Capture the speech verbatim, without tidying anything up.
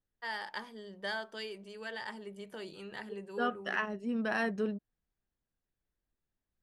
اهل ده طايق دي ولا اهل دي طايقين اهل دول بالظبط، و... قاعدين بقى دول